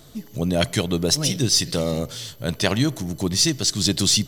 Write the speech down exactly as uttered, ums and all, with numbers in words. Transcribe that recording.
On est à Cœur de Bastide, oui. C'est un, un terre-lieu que vous connaissez parce que vous êtes aussi